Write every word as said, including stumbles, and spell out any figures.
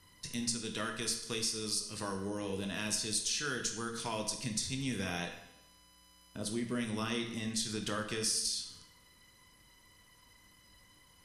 into the darkest places of our world. And as his church, we're called to continue that as we bring light into the darkest